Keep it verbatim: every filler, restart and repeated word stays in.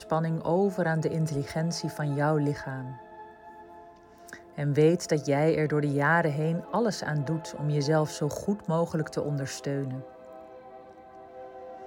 spanning over aan de intelligentie van jouw lichaam. En weet dat jij er door de jaren heen alles aan doet om jezelf zo goed mogelijk te ondersteunen.